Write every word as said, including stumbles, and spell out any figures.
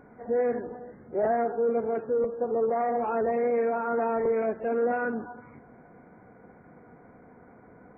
يقول الرسول صلى الله عليه وعلى آله وسلم: